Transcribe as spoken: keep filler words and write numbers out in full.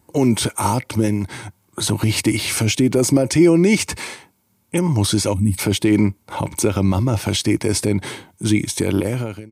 und atmen. So richtig versteht das Matteo nicht. Er muss es auch nicht verstehen. Hauptsache Mama versteht es, denn sie ist ja Lehrerin.